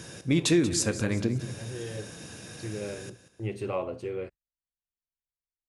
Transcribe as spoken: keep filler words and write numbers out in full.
Me too, said Pennington. 这个你也知道了，这位